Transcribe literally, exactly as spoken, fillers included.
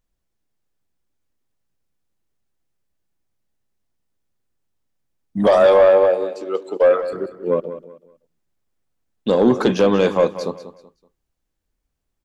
Vai, vai, vai, non ti preoccupare, non ti preoccupare. No, Hulk già me l'hai fatto.